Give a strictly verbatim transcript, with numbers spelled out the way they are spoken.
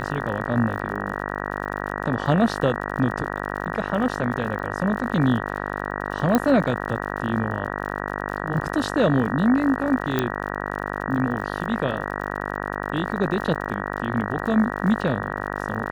するかわかんないけど、多分話したのと一回話したみたいだから、その時に話せなかったっていうのは僕としてはもう人間関係にもひびが影響が出ちゃってるっていうふうに僕は見ちゃうのよ。その